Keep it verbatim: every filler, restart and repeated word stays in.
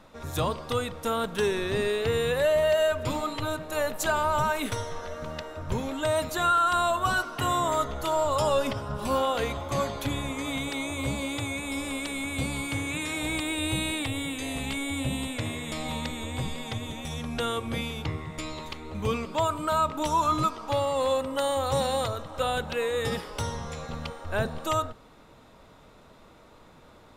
যতই তারে ভুলতে চাই ভুলে যাওয়া ততই হয় কঠিন। আমি ভুলবো না ভুলবো না তারে এত